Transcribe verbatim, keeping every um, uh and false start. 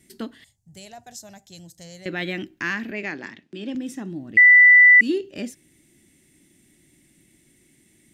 de la persona a quien ustedes le vayan a regalar. Miren, mis amores, sí es